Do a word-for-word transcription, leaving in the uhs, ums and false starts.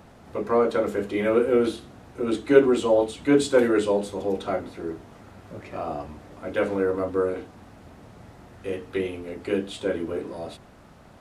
but probably ten to fifteen. It, it was it was good results, good steady results the whole time through. Okay. Um, I definitely remember it, it being a good steady weight loss.